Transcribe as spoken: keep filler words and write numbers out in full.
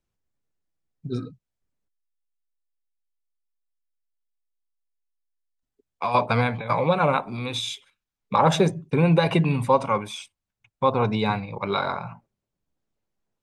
بز- اه تمام تمام. عموما انا مش معرفش الترند ده اكيد من فتره، مش الفتره دي يعني ولا.